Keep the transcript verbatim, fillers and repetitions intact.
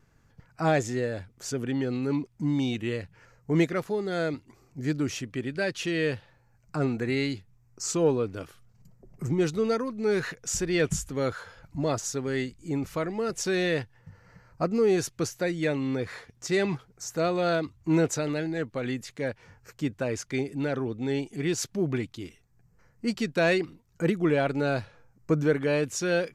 Азия в современном мире. У микрофона ведущий передачи Андрей Солодов. В международных средствах массовой информации одной из постоянных тем стала национальная политика в Китайской Народной Республике. И Китай регулярно подвергается